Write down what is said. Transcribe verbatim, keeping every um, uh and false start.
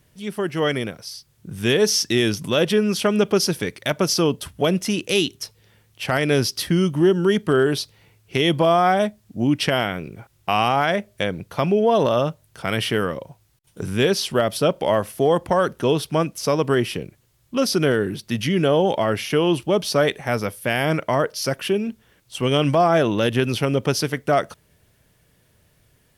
Thank you for joining us. This is Legends from the Pacific, episode twenty-eight, China's Two Grim Reapers, Heibai Wuchang. I am Kamuwala Kaneshiro. This wraps up our four-part Ghost Month celebration. Listeners, did you know our show's website has a fan art section? Swing on by legends from the pacific dot com.